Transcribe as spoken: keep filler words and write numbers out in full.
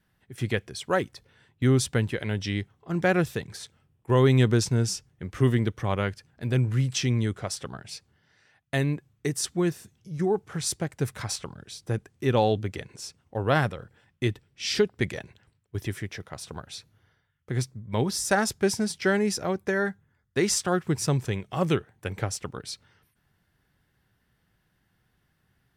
If you get this right, you will spend your energy on better things, growing your business, improving the product, and then reaching new customers. And it's with your prospective customers that it all begins, or rather, it should begin with your future customers. Because most SaaS business journeys out there, they start with something other than customers.